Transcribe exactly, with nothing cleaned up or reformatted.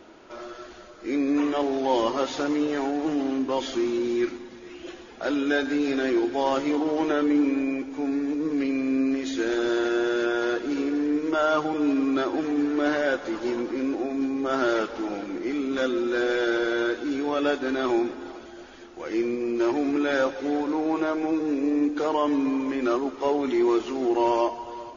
إن الله سميع بصير. الذين يظاهرون منكم من نسائهم ما هن أمهاتهم إن أمهاتهم إلا اللائي ولدنهم وإنهم ليقولون منكرا من القول وزورا